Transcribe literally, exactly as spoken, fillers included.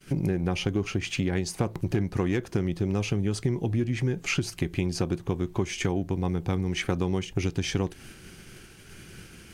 naszego chrześcijaństwa. Tym projektem i tym naszym wnioskiem objęliśmy wszystkie pięć zabytkowych kościołów, bo mamy pełną świadomość, że te środki